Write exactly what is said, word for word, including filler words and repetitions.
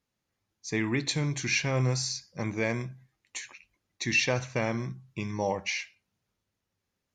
They returned to Sheerness and then to, to Chatham in March.